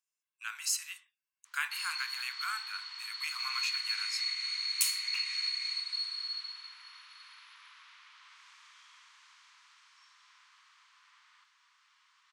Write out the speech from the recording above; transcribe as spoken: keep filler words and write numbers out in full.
na Misiri kandi ihanga rya Uganda nirigwihamu amashanyarazi.